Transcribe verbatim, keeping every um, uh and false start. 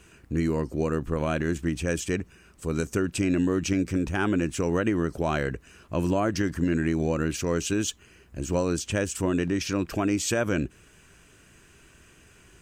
New York water providers be tested for the thirteen emerging contaminants already required of larger community water sources, as well as test for an additional twenty-seven.